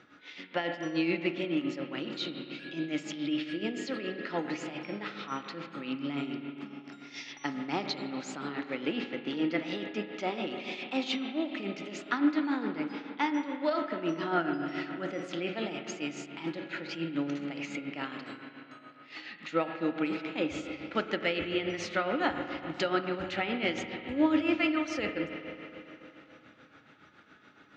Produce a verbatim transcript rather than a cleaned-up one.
But new beginnings await you in this leafy and serene cul-de-sac in the heart of Green Lane. Imagine your sigh of relief at the end of a hectic day as you walk into this undemanding and welcoming home with its level access and a pretty north-facing garden. Drop your briefcase, put the baby in the stroller, don your trainers, whatever your circumstances.